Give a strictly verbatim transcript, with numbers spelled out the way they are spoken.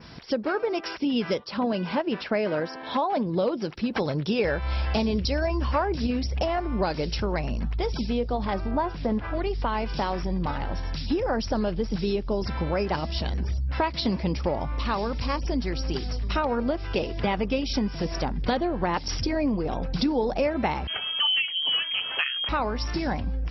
Suburban exceeds at towing heavy trailers, hauling loads of people and gear, and enduring hard use and rugged terrain. This vehicle has less than forty-five thousand miles. Here are some of this vehicle's great options: traction control, power passenger seat, power liftgate, navigation system, leather-wrapped steering wheel, dual airbags, power steering,